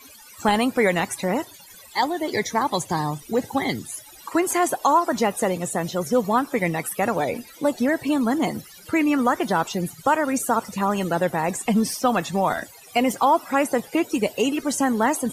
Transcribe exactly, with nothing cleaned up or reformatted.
Planning for your next trip? Elevate your travel style with Quince. Quince has all the jet-setting essentials you'll want for your next getaway, like European linen, premium luggage options, buttery soft Italian leather bags, and so much more. And is all priced at fifty to eighty percent less than